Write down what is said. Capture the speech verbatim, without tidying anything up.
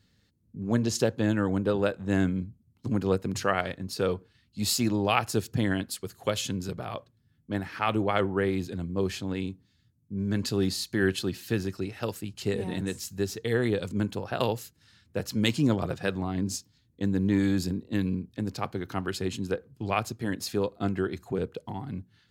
when to step in or when to let them when to let them try. And so you see lots of parents with questions about, man, how do I raise an emotionally, mentally, spiritually, physically healthy kid? Yes. And it's this area of mental health that's making a lot of headlines in the news and in, in the topic of conversations that lots of parents feel under-equipped on.